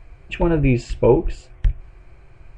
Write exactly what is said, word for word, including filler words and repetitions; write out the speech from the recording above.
Each one of these spokes